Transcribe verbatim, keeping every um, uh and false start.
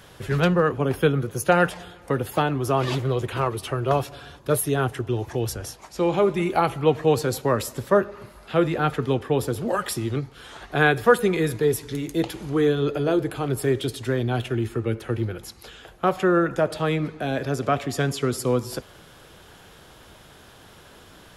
If you remember what I filmed at the start, where the fan was on even though the car was turned off, that's the afterblow process. So how the afterblow process works, the first, how the afterblow process works even, uh, the first thing is basically it will allow the condensate just to drain naturally for about thirty minutes. After that time, uh, it has a battery sensor, so it's